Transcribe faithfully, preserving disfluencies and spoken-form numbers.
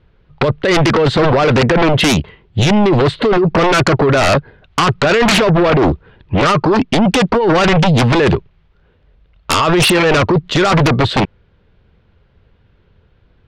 కొత్త ఇంటి కోసం వాళ్ళ దగ్గర నుంచి ఇన్ని వస్తువులు కొన్నాక కూడా ఆ కరెంటు షాపు వాడు నాకు ఇంకెక్కువ వారంటీ ఇవ్వలేదు. ఆ విషయమే నాకు చిరాకు తెప్పిస్తుంది.